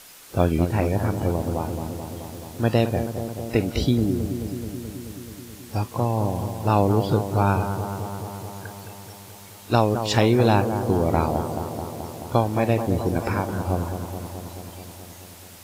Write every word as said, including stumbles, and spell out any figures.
ตอนอยู่ที่ไทยก็ทำไปวันๆไม่ได้แบบเต็มที่แล้วก็เรารู้สึกว่าเราใช้เวลาตัวเราก็ไม่ได้มีคุณภาพเท่าไหร่